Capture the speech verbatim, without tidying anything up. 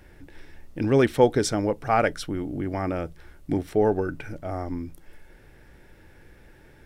and really focus on what products we, we want to move forward. Um,